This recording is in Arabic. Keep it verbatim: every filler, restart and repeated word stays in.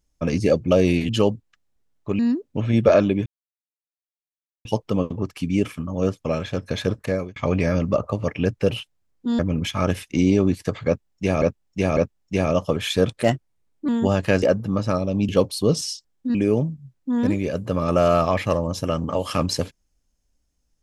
على ايزي ابلاي جوب كل. مم. وفي بقى اللي بيحط مجهود كبير في ان هو يدخل على شركة شركة ويحاول يعمل بقى كفر ليتر، مم. يعمل مش عارف ايه، ويكتب حاجات ليها حاجات ليها حاجات ليها علاقة بالشركة، مم. وهكذا. يقدم مثلا على مية جوبز بس مم. كل يوم، مم. تاني بيقدم على عشرة مثلا او خمسة